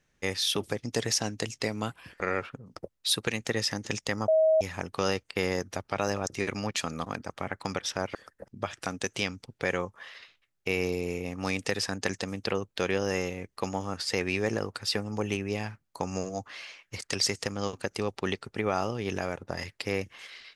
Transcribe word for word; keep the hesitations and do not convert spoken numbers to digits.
Es súper interesante el tema, r- súper interesante el tema y es algo de que da para debatir mucho, ¿no? Da para conversar bastante tiempo, pero eh, muy interesante el tema introductorio de cómo se vive la educación en Bolivia, cómo está el sistema educativo público y privado y la verdad es que